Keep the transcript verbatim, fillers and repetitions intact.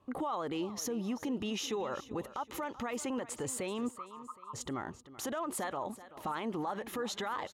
Quality, so you can be sure, with upfront pricing that's the same customer. So don't settle. Find love at first drive.